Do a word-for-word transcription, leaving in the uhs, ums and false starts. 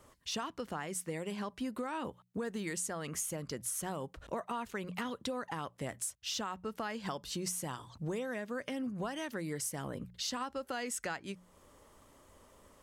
Shopify's there to help you grow. Whether you're selling scented soap or offering outdoor outfits, Shopify helps you sell. Wherever and whatever you're selling, Shopify's got you.